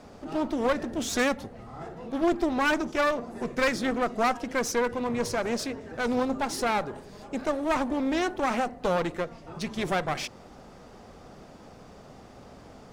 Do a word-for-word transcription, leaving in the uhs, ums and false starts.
um vírgula oito por cento. Muito mais do que o, o três vírgula quatro por cento que cresceu a economia cearense é, no ano passado. Então, o argumento, a retórica de que vai baixar